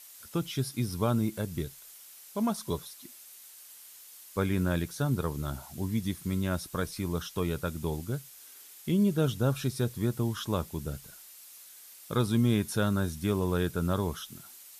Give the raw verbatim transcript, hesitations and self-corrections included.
тотчас и званый обед, по-московски. Полина Александровна, увидев меня, спросила, что я так долго, и, не дождавшись ответа, ушла куда-то. Разумеется, она сделала это нарочно.